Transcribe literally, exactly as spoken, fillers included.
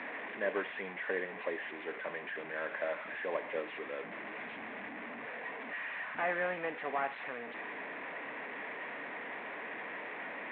never seen trading places or coming to America. I feel like those were the... I really meant to watch coming to